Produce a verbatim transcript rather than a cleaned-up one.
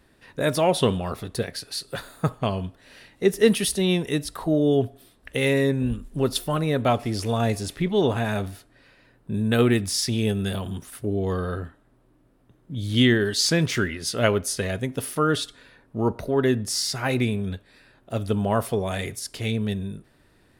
That's also Marfa, Texas. um, it's interesting. It's cool. And what's funny about these lights is people have noted seeing them for years, centuries, I would say. I think the first reported sighting of the Marfa lights came in